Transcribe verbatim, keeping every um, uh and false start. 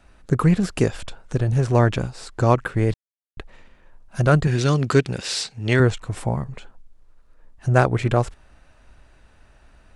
The greatest gift that in his largesse God created, and unto his own goodness nearest conformed, and that which he doth